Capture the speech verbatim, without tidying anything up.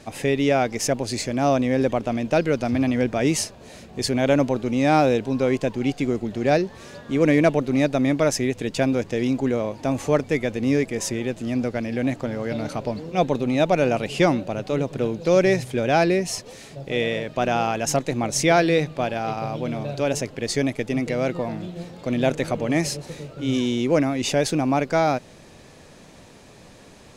Una feria que se ha posicionado a nivel departamental, pero también a nivel país. Es una gran oportunidad desde el punto de vista turístico y cultural. Y bueno, hay una oportunidad también para seguir estrechando este vínculo tan fuerte que ha tenido y que seguirá teniendo Canelones con el gobierno de Japón. Una oportunidad para la región, para todos los productores florales, eh, para las artes marciales, para bueno, todas las expresiones que tienen que ver con, con el arte japonés. Y bueno, y ya es una marca